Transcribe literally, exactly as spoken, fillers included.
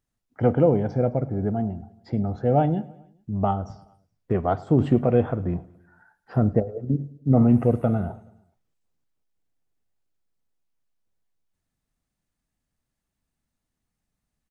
Creo que lo voy a hacer a partir de mañana. Si no se baña, vas, te vas sucio para el jardín. Santiago, no me importa nada.